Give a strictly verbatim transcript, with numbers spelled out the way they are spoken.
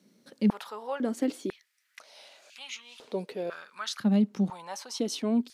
Et votre rôle dans celle-ci? Bonjour, donc euh, moi je travaille pour une association qui